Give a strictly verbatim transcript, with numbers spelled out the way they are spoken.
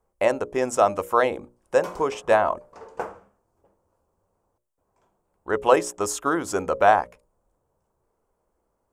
and the pins on the frame, then push down. Replace the screws in the back.